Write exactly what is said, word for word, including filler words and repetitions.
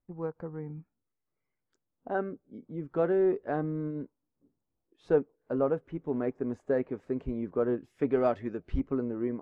the worker room? Um, you've got to, um, so a lot of people make the mistake of thinking you've got to figure out who the people in the room